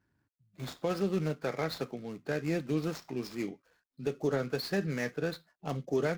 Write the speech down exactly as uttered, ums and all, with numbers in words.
Disposa d'una terrassa comunitària d'ús exclusiu, de quaranta-set metres amb quaranta